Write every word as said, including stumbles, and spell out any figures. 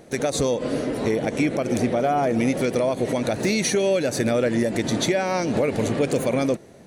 En este caso, eh, aquí participará el ministro de Trabajo Juan Castillo, la senadora Lilian Quechichián, bueno, por supuesto Fernando